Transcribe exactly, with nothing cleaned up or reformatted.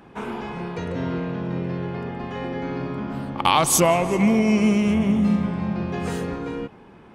I saw the moon